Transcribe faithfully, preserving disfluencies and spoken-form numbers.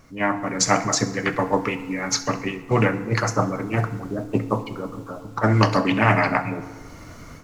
ya pada saat masih menjadi Tokopedia seperti itu, dan ini customer-nya kemudian TikTok juga bergabung, kan notabene anak-anak muda.